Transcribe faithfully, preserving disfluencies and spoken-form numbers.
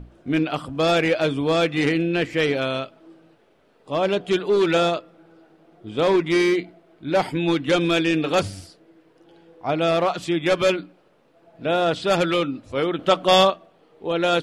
من أخبار أزواجهن شيئا. قالت الأولى: زوجي لحم جمل غث على رأس جبل لا سهل فيرتقى ولا